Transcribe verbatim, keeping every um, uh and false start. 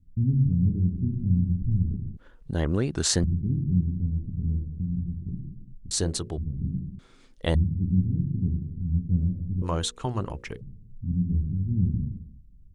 namely the sensible and most common object.